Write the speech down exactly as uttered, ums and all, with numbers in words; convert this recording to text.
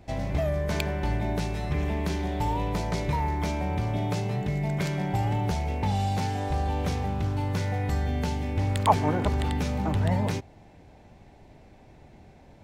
เอาแล้วครับเอาแล้ว